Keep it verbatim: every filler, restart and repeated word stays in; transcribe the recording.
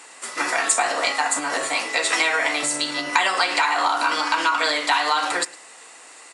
My friends, by the way, that's another thing. There's never any speaking. I don't like dialogue. I'm, I'm not really a dialogue person.